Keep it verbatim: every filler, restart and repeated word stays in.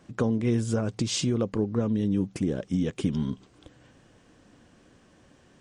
ikaongeza tishio la programu ya nyuklia ya Kim.